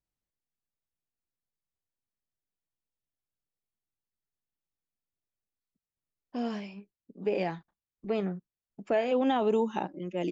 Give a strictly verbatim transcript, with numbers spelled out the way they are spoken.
Ay, vea. Bueno, fue una bruja en realidad.